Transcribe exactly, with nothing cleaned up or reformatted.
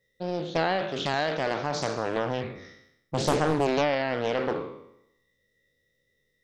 ساعات وساعات على حسب والله. بس الحمد لله يعني يا رب.